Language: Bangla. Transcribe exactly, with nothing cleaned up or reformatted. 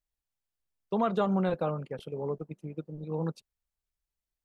তোমার জন্মনের কারণ কি আসলে বলো তো? পৃথিবীতে তুমি কি কখনো